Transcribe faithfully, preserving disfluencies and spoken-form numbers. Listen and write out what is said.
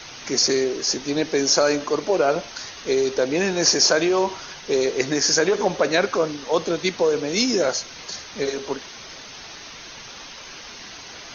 que se, se tiene pensada incorporar, eh, también es necesario, eh, es necesario acompañar con otro tipo de medidas, eh, porque